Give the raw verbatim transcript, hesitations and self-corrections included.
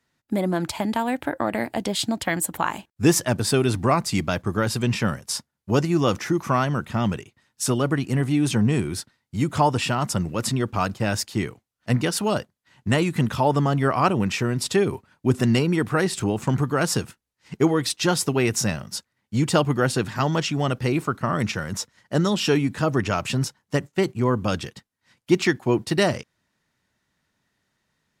Minimum ten dollars per order. Additional terms apply. This episode is brought to you by Progressive Insurance. Whether you love true crime or comedy, celebrity interviews or news, you call the shots on what's in your podcast queue. And guess what? Now you can call them on your auto insurance too with the Name Your Price tool from Progressive. It works just the way it sounds. You tell Progressive how much you want to pay for car insurance, and they'll show you coverage options that fit your budget. Get your quote today.